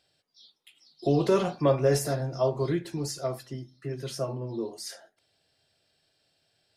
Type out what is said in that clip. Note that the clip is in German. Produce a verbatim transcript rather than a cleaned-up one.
Oder man lässt einen Algorithmus auf die Bildersammlung los.